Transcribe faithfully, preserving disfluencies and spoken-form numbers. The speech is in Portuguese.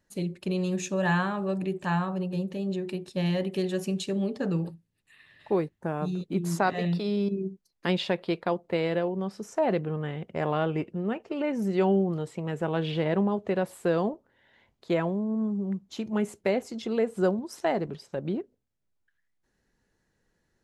Se ele pequenininho chorava, gritava, ninguém entendia o que que era e que ele já sentia muita dor. Coitado. E, E tu sabe é, que a enxaqueca altera o nosso cérebro, né? Ela le- não é que lesiona, assim, mas ela gera uma alteração que é um, um tipo, uma espécie de lesão no cérebro, sabia?